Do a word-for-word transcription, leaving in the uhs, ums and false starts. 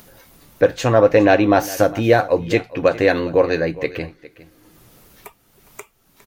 Pertsona baten arima zatia objektu batean gorde daiteke.